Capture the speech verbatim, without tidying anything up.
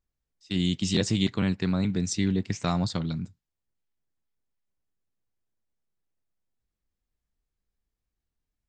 Si quisiera seguir con el tema de Invencible que estábamos hablando.